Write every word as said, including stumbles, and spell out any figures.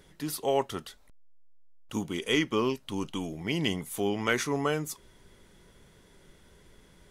distorted. To be able to do meaningful measurements